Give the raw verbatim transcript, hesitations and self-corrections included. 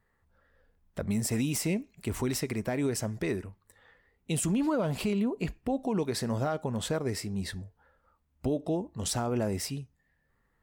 También se dice que fue el secretario de San Pedro. En su mismo evangelio es poco lo que se nos da a conocer de sí mismo. Poco nos habla de sí.